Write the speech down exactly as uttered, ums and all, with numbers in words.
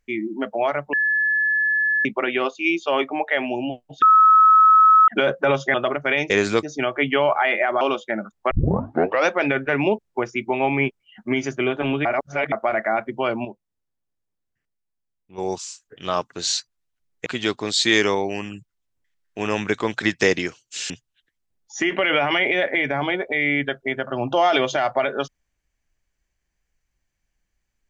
y me pongo a reflexionar. Pero yo sí soy como que muy músico de, de los que no da preferencia, lo... sino que yo he abajo los géneros. Bueno, para depender del mood, pues sí pongo mi, mis estilos de música para, para cada tipo de mood. Uf, no, pues es que yo considero un, un hombre con criterio. Sí, pero déjame, y, y déjame y te, y te pregunto algo, o sea, para, o